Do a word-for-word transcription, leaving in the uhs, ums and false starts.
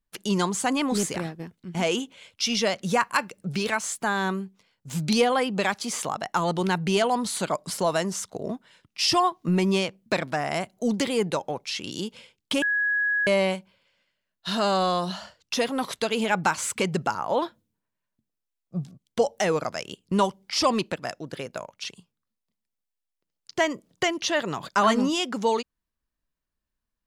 v inom sa nemusia. Mhm. Hej? Čiže ja ak vyrastám v bielej Bratislave alebo na bielom Slovensku, čo mne prvé udrie do očí, keď je uh, Černoch, ktorý hrá basketbal po Eurovej. No čo mi prvé udrie do očí? Ten, ten Černoch. Ale ano. Nie kvôli